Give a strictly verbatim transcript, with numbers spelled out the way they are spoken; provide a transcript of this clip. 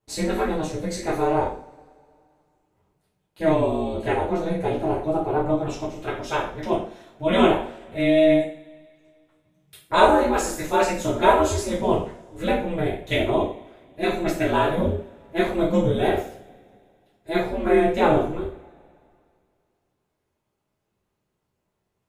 σύννεφα για να σου παίξει καθαρά. Και ο Κιανακός λέει καλύτερα αρκώδα παρά μπλόκα να σου κόψει τριακόσια. Λοιπόν, πολύ ωραία. Ε, άρα είμαστε στη φάση της οργάνωσης. Λοιπόν, βλέπουμε καιρό, έχουμε στελάριο, έχουμε Google Earth, έχουμε. Τι άλλο έχουμε?